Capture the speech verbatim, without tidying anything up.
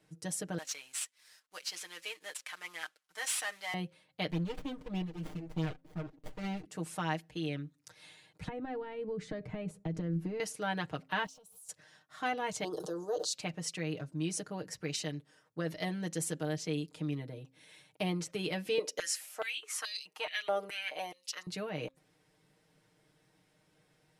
Disabilities, which is an event that's coming up this Sunday at the Newtown Community Centre from two till five p m. Play My Way will showcase a diverse lineup of artists, highlighting the rich tapestry of musical expression within the disability community. And the event is free, so get along there and enjoy.